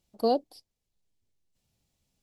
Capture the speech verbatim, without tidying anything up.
حركات.